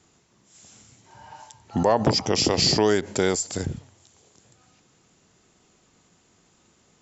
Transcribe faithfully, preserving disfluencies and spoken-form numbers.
бабушка шошо и тесты